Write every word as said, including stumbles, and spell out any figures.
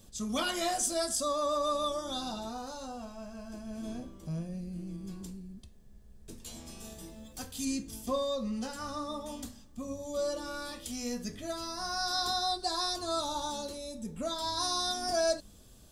So I guess that's alright. I keep falling down, but when I hit the ground, I know I'll hit the ground.